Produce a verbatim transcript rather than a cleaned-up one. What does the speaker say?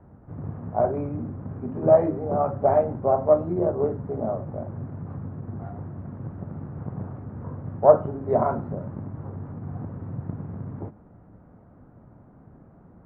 Are we utilizing our time properly or wasting our time? What should be the answer?